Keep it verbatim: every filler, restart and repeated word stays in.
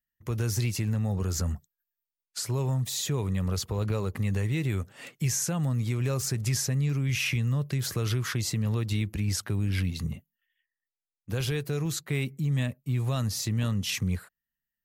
подозрительным образом. Словом, все в нем располагало к недоверию, и сам он являлся диссонирующей нотой в сложившейся мелодии приисковой жизни. Даже это русское имя Иван Семенович Мих